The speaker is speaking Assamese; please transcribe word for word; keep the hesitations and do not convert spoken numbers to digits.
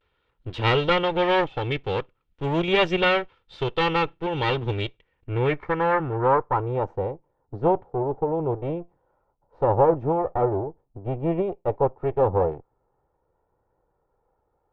ঝালদা নগৰৰ সমীপত পুৰুলিয়া জিলাৰ ছোটা নাগপুৰ মালভূমিত নৈখনৰ মূৰৰ পানী আছে, য'ত সৰু সৰু নদী চহৰঝোৰ আৰু গিগিৰি একত্ৰিত হয়।